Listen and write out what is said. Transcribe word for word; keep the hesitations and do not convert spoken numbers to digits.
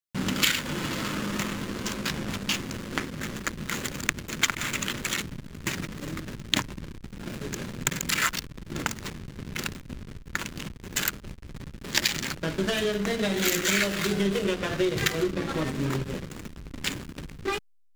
Satu saya yang tengah di tengah di sini nggak ada yang baru terkuat.